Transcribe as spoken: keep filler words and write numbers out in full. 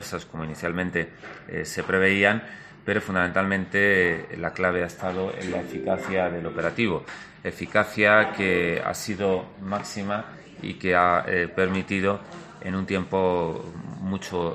como inicialmente eh, se preveían, pero fundamentalmente eh, la clave ha estado en la eficacia del operativo, eficacia que ha sido máxima y que ha eh, permitido en un tiempo mucho